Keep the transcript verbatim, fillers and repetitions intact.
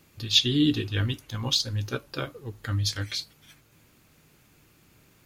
šiiidid ja mitte moslemid hätta hukkamiseks.